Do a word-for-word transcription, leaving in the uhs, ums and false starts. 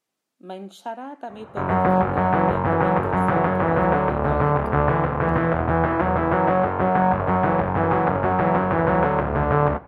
Mae'n siarad am ei bywyd cynnar mewn meicroffon gyfarfod Nadolig.